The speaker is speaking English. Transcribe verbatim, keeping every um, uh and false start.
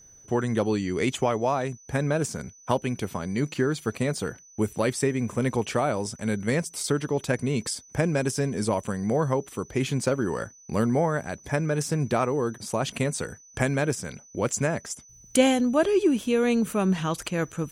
Supporting W H Y Y, Penn Medicine, helping to find new cures for cancer. With life-saving clinical trials and advanced surgical techniques, Penn Medicine is offering more hope for patients everywhere. Learn more at penn medicine dot org slash cancer. Penn Medicine, what's next? Dan, what are you hearing from healthcare providers